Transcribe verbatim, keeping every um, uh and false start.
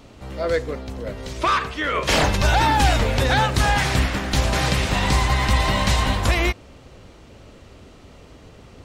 Have a good rest. Fuck you! Help me!